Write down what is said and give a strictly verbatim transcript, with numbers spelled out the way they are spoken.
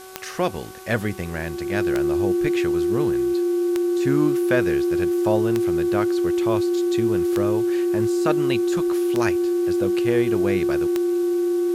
Troubled, everything ran together, and the whole picture was ruined. Two feathers that had fallen from the ducks were tossed to and fro, and suddenly took flight as though carried away by the wind.